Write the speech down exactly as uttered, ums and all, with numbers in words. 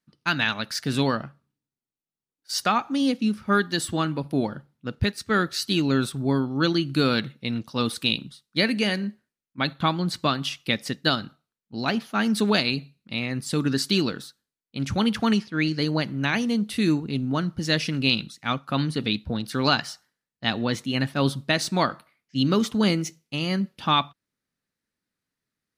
I'm Alex Kozora. Stop me if you've heard this one before. The Pittsburgh Steelers were really good in close games. Yet again, Mike Tomlin's bunch gets it done. Life finds a way, and so do the Steelers. In twenty twenty-three, they went nine and two in one-possession games, outcomes of eight points or less. That was the N F L's best mark, the most wins, and top